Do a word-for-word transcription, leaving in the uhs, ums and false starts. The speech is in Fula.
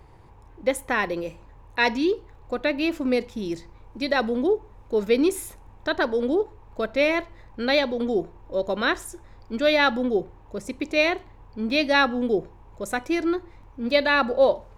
destade nge adi ko tagefu mercure diɗaɓu ngu ko Vénus tataɓu ngu ko terre nayaɓu ngu o ko Mars joyaɓu ngu ko Jupiter jeegaɓu ngu ko Saturne jeeɗaɓu o